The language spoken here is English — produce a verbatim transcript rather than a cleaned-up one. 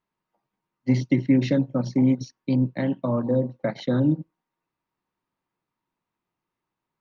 This diffusion proceeds in an ordered fashion.